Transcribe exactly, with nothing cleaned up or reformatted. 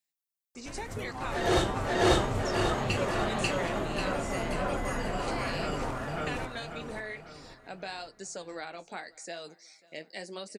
Did you text me your comment? I don't know if you heard about the Silverado Park. So, if, as most of